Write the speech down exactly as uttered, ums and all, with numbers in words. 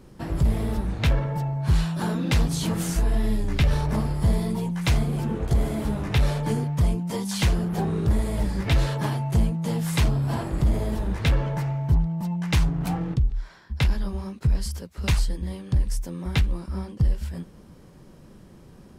To put your name next to mine, we're on different